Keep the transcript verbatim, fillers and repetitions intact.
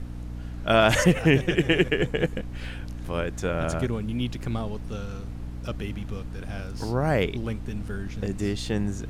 Uh, but uh, that's a good one. You need to come out with the a baby book that has right LinkedIn versions, editions,